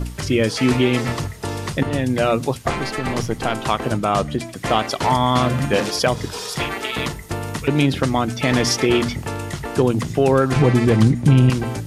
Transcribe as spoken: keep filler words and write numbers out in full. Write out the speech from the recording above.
C S U game. And then uh, we'll probably spend most of the time talking about just the thoughts on the South Dakota State game, what it means for Montana State going forward, what does it mean